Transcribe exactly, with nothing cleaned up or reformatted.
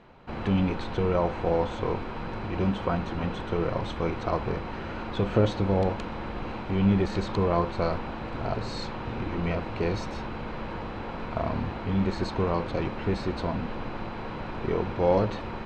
doing a tutorial for, so you don't find too many tutorials for it out there. So first of all, you need a Cisco router, as you may have guessed. Um, you need a Cisco router. You place it on your board,